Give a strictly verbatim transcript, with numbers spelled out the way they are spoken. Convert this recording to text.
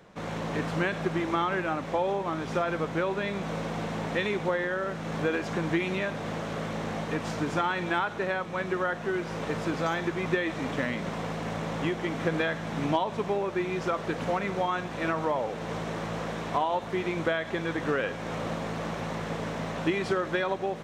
It's meant to be mounted on a pole on the side of a building, anywhere that is convenient. It's designed not to have wind directors. It's designed to be daisy chained. You can connect multiple of these, up to twenty-one in a row, all feeding back into the grid. These are available